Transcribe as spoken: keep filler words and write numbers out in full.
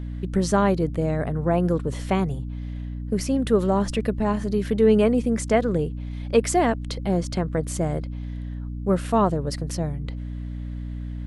He presided there and wrangled with Fanny, who seemed to have lost her capacity for doing anything steadily, except, as Temperance said, where father was concerned.